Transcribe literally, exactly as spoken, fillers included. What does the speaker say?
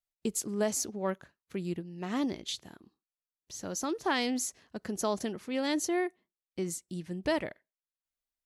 it's less work for you to manage them. So sometimes a consultant freelancer is even better.